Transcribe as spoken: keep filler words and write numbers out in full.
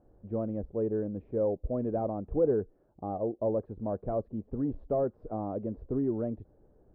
joining us later in the show, pointed out on Twitter, uh, Alexis Markowski, three starts uh, against three ranked